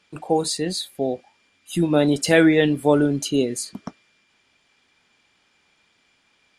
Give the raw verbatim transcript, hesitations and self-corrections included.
courses for humanitarian volunteers.